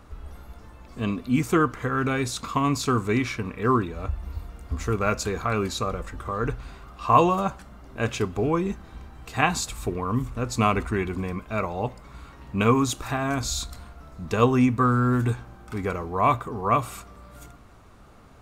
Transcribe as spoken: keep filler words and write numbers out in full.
An Ether Paradise Conservation Area. I'm sure that's a highly sought-after card. Hala, Echaboy, Castform. That's not a creative name at all. Nosepass, Delibird. We got a Rock Ruff.